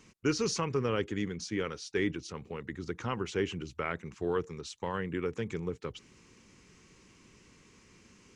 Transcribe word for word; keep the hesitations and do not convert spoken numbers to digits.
This is something that I could even see on a stage at some point, because the conversation just back and forth and the sparring, dude, I think in lift ups